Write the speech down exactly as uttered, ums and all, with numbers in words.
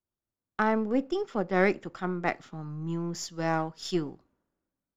I'm waiting for Derek to come back from Muswell Hill